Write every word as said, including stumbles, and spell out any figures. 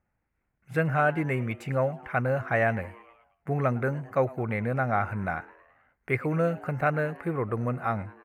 जोंहा दिनै मिथिङाव थानो हायानो बुंलांदों गावखौ नेनो नाङा होनना। बेखौनो खोन्थानो फैब्रबदोंमोन आं।